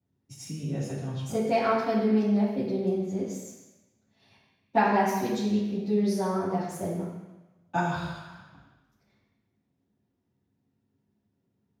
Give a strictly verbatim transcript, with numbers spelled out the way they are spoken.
Ici, à cette branche-là? C'était entre deux mille neuf et deux mille dix. Par la suite, j'ai vécu deux ans d'harcèlement. Ah!